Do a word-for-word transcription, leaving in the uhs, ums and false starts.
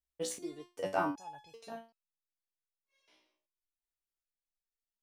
skrivit ett antal artiklar.